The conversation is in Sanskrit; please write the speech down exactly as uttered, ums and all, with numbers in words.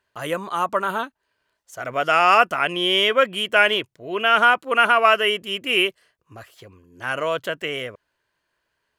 अयम् आपणः सर्वदा तान्येव गीतानि पुनः पुनः वादयति इति मह्यं न रोचते एव।